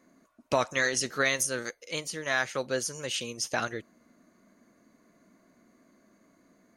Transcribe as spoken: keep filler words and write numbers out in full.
Buckner is a grandson of International Business Machines founder.